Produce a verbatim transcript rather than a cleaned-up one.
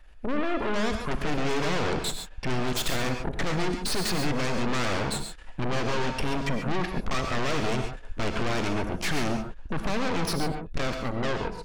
We might last for thirty-eight hours, during which time, covering six hundred ninety miles, and although we came to grief upon alighting by colliding with a tree, the final incident passed unnoticed.